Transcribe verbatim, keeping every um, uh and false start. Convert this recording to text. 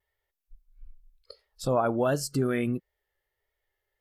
So I was doing